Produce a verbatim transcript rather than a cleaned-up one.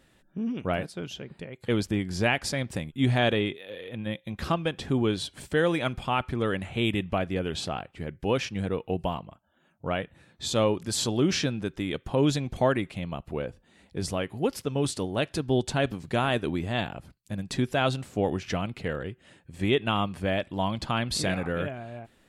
Mm, right? That's an interesting take. It was the exact same thing. You had a an incumbent who was fairly unpopular and hated by the other side. You had Bush and you had Obama, right? So the solution that the opposing party came up with is like, what's the most electable type of guy that we have? And in two thousand four, it was John Kerry, Vietnam vet, longtime senator. Yeah, yeah, yeah.